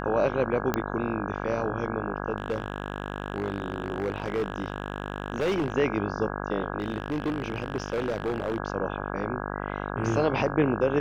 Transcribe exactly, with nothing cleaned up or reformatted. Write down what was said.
هو اغلب لعبه بيكون دفاع وهجمه مرتده وال... والحاجات دي، زي انزاجي بالظبط. يعني الاتنين دول مش بحب ستايل لعبهم قوي بصراحه، فاهم؟ بس مم. انا بحب المدرب